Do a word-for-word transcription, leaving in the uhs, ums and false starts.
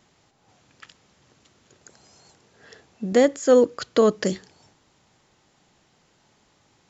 децл кто ты